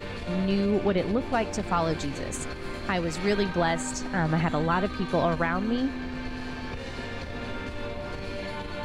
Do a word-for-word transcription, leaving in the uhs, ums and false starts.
knew what it looked like to follow Jesus. I was really blessed. Um, I had a lot of people around me